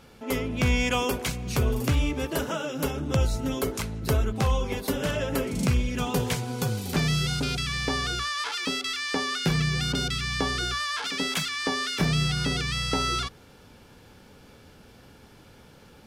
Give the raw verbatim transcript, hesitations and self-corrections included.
ایران جانی بدهم از نو در پای تو ایران.